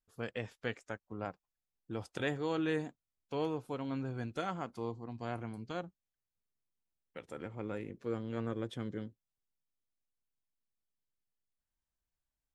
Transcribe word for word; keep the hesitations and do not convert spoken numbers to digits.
Fue espectacular. Los tres goles, todos fueron en desventaja, todos fueron para remontar. Pero tal vez ojalá y puedan ganar la Champions.